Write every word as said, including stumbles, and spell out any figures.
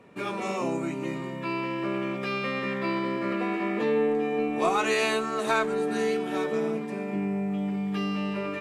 I'm over you. What in heaven's name have I done?